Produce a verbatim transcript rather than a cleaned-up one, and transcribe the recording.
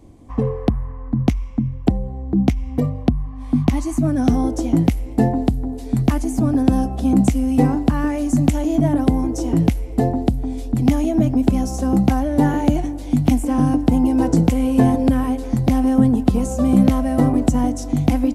I just wanna hold you. I just wanna look into your eyes and tell you that I want you. You know you make me feel so alive. Can't stop thinking about you day and night. Love it when you kiss me, love it when we touch. Every